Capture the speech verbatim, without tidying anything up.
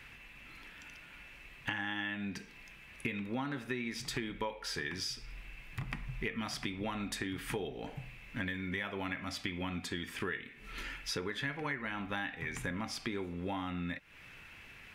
And in one of these two boxes, it must be one, two, four. And in the other one, it must be one, two, three. So whichever way round that is, there must be a one